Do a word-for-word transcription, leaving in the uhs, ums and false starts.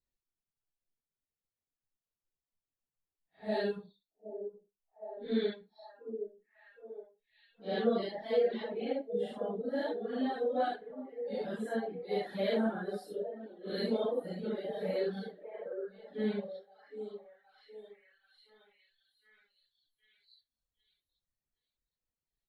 حلو. امم يعني هو بيتخيل حاجات مش موجودة ولا هو بيبقى مثلا بيتخيلها مع نفسه ولا دي مواقف قديمة بيتخيلها؟ امم